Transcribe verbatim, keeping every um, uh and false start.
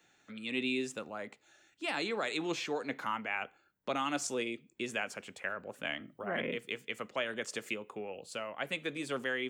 immunities that, like, yeah, you're right. It will shorten a combat. But honestly, is that such a terrible thing, right? right. If, if if a player gets to feel cool. So I think that these are very